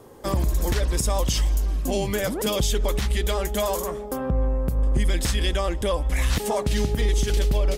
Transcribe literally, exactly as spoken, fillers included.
On rap des Ouch. Oh merde, je sais pas qui est dans le tort. Ils veulent tirer dans le top. Fuck you bitch, j'étais pas là.